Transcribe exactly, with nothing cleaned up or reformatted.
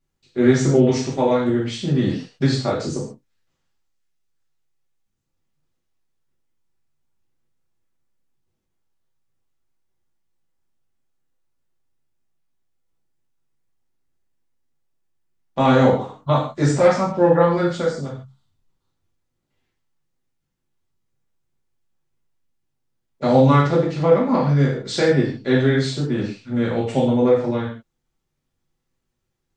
resim oluştu falan gibi bir şey değil. Dijital çizim. Ha yok. Ha, istersen programlar içerisinde. Ya onlar tabii ki var ama hani şey değil, elverişli değil. Hani o tonlamaları falan.